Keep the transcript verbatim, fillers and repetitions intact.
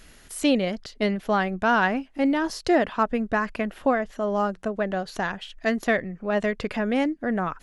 seen it in flying by, and now stood hopping back and forth along the window sash, uncertain whether to come in or not.